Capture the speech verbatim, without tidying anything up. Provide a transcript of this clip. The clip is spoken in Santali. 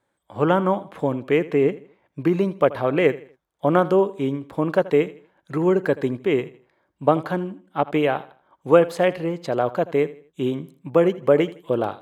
ᱦᱚᱞᱟᱱᱚᱜ ᱯᱷᱳᱱ ᱯᱮ ᱛᱮ ᱵᱤᱞᱤᱧ ᱯᱟᱴᱷᱟᱣ ᱞᱮᱫ ᱚᱱᱟ ᱫᱚ ᱤᱧ ᱯᱷᱳᱱ ᱠᱟᱛᱮ ᱨᱩᱣᱟᱹᱲ ᱠᱟᱹᱛᱤᱧ ᱯᱮ, ᱵᱟᱝᱠᱷᱟᱱ ᱟᱯᱮᱭᱟᱜ ᱳᱭᱮᱵᱽᱥᱟᱭᱤᱴ ᱨᱮ ᱪᱟᱞᱟᱣ ᱠᱟᱛᱮᱫ ᱤᱧ ᱵᱟᱹᱲᱤᱡ ᱵᱟᱹᱲᱤᱡ ᱚᱞᱟ